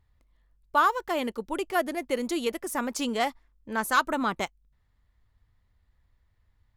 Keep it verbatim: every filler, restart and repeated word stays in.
பாவக்கா எனக்கு புடிக்காதுன்னு தெரிஞ்சும் எதுக்கு சமைச்சீங்க? நான் சாப்பிட மாட்டேன்.